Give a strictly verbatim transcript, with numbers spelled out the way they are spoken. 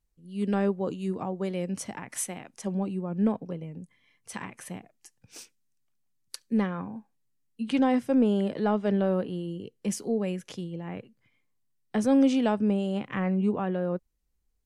you know what you are willing to accept and what you are not willing to accept. Now, you know, for me, love and loyalty is always key. Like, as long as you love me and you are loyal,